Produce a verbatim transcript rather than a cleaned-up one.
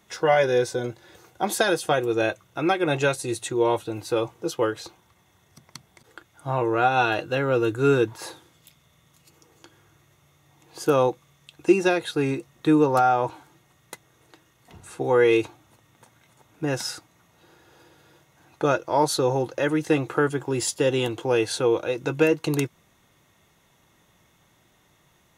try this, and I'm satisfied with that. I'm not going to adjust these too often, so this works. Alright, there are the goods. So these actually do allow for a miss, but also hold everything perfectly steady in place, so the bed can be